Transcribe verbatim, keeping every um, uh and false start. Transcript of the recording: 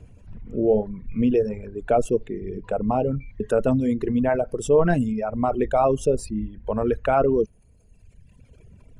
Hubo miles de, de casos que, que armaron, tratando de incriminar a las personas y armarle causas y ponerles cargos.